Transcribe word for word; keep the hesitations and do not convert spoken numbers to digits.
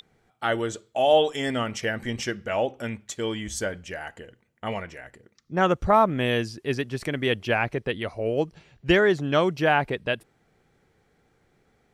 I was all in on championship belt until you said jacket. I want a jacket. Now, the problem is, is it just going to be a jacket that you hold? There is no jacket that